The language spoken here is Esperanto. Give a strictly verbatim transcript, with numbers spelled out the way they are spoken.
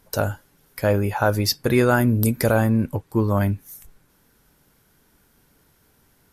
alta, kaj li havis brilajn nigrajn okulojn.